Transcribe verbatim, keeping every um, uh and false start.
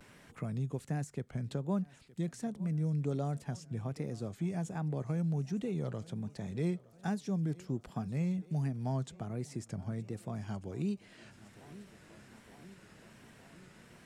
اوکراینی گفته است که پنتاگون صد میلیون دلار تسلیحات اضافی از انبارهای موجود ایالات متحده از جمله توپخانه، مهمات برای سیستم‌های دفاع هوایی